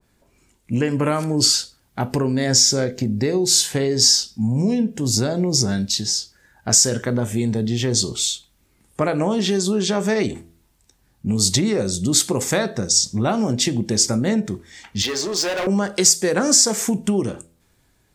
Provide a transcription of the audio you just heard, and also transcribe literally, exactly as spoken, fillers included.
lembramos a promessa que Deus fez muitos anos antes acerca da vinda de Jesus. Para nós, Jesus já veio. Nos dias dos profetas, lá no Antigo Testamento, Jesus era uma esperança futura.